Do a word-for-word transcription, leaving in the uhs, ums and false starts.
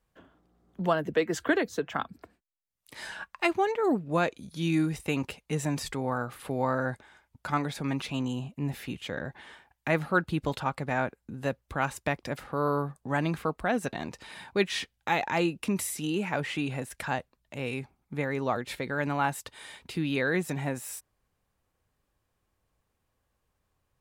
one of the biggest critics of Trump. I wonder what you think is in store for Congresswoman Cheney in the future. I've heard people talk about the prospect of her running for president, which I, I can see how she has cut a very large figure in the last two years and has